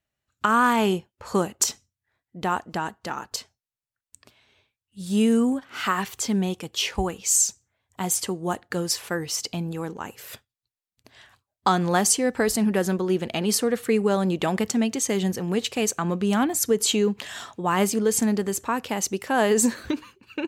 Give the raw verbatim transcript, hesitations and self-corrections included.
I put dot, dot, dot. You have to make a choice as to what goes first in your life. Unless you're a person who doesn't believe in any sort of free will and you don't get to make decisions, in which case I'm going to be honest with you. Why is you listening to this podcast? Because